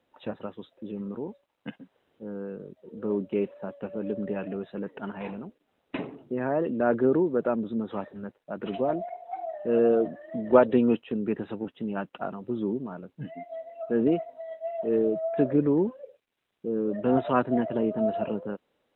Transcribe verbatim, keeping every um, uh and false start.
አስራ ሶስት ጀምሮ በውጊያ የተሳተፈ ልምድ ያለው የሰለጠነ ኃይል ነው። ይህ ኃይል ለሀገሩ በጣም ብዙ መስዋዕትነት አድርጓል። ጓደኞችን ቤተሰቦችን ያጣ ነው ብዙ ማለት ነው። ስለዚህ ትግሉ በመስዋዕትነት ላይ የተመሰረተ